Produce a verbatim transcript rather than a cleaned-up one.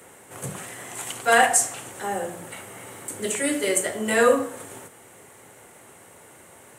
But um, the truth is that no